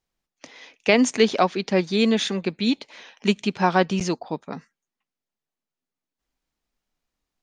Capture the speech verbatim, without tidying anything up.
Gänzlich auf italienischem Gebiet liegt die Paradiso-Gruppe.